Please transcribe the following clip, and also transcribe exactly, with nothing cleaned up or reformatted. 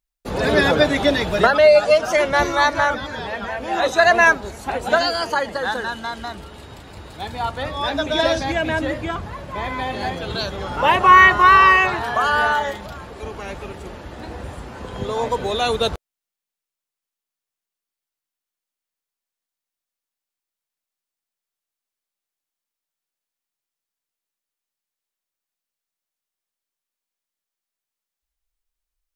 यहाँ पे देखिए ना एक बार। मैम एक एक second ma'am ma'am ma'am Aishwarya ma'am side side side ma'am ma'am ma'am यहाँ पे मैम रुकिया मैम रुकिया मैम मैम चल रहा है। बाय बाय बाय बाय करो बाय करो चुप। लोगों को बोला है उधर